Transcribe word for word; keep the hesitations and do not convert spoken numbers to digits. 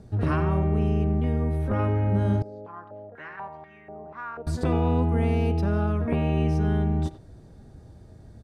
How we knew from the start that you have so great a reason to